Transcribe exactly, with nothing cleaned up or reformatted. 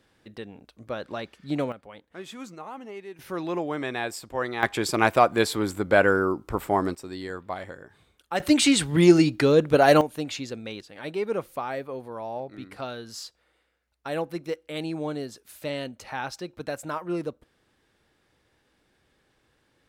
It didn't, but like, you know my point. I mean, she was nominated for Little Women as supporting actress, and I thought this was the better performance of the year by her. I think she's really good, but I don't think she's amazing. I gave it a five overall mm. because I don't think that anyone is fantastic, but that's not really the